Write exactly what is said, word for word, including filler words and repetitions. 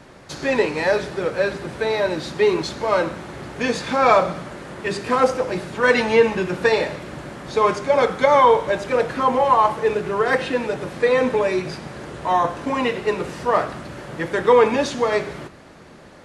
Spinning as the, as the fan is being spun, this hub is constantly threading into the fan. So it's going to go, it's going to come off in the direction that the fan blades are pointed in the front. If they're going this way,